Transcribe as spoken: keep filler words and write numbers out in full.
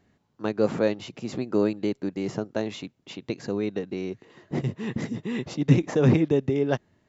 my girlfriend she keeps me going day to day sometimes she she takes away the day she takes away the day lah